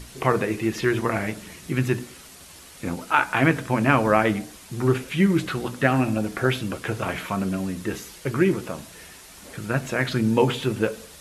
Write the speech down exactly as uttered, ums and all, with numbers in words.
part of the atheist series where I even said, you know, I, I'm at the point now where I refuse to look down on another person because I fundamentally disagree with them. Because that's actually most of the